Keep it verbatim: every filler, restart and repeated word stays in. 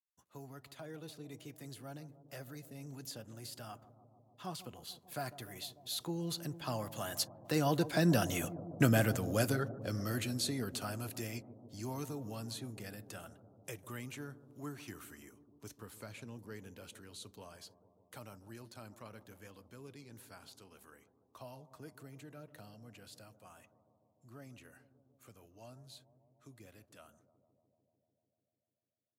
who work tirelessly to keep things running, everything would suddenly stop. Hospitals, factories, schools, and power plants, they all depend on you. No matter the weather, emergency, or time of day, you're the ones who get it done. At Grainger, we're here for you with professional-grade industrial supplies. Count on real-time product availability and fast delivery. Call, click Grainger dot com, or just stop by. Grainger, for the ones who get it done.